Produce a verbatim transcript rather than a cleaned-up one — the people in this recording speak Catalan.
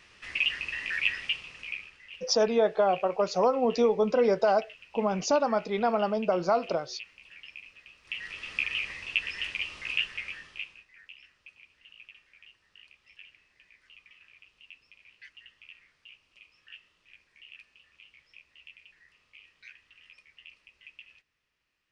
Seria que, per qualsevol motiu o contrarietat, començàrem a trinar malament dels altres.